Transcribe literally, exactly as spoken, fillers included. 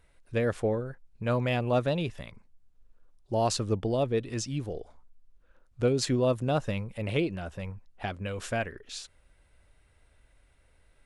Therefore, no man love anything. Loss of the beloved is evil. Those who love nothing and hate nothing have no fetters.